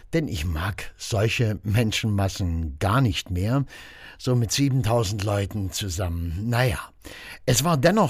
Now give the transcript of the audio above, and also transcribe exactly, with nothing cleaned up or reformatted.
Denn ich mag solche Menschenmassen gar nicht mehr, so mit siebentausend Leuten zusammen. Naja, es war dennoch